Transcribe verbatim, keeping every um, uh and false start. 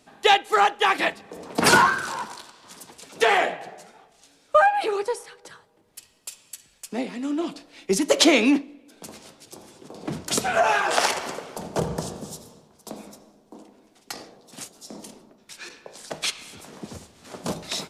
Dead for a nugget! Dead! Why, what hast thou done? Nay, I know not. Is it the king?